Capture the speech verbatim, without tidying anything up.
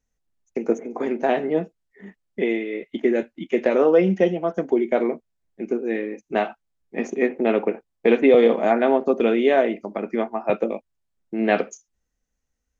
ciento cincuenta años, eh, y, que, y que tardó veinte años más en publicarlo. Entonces, nada, es, es una locura. Pero sí, obvio, hablamos otro día y compartimos más datos nerds.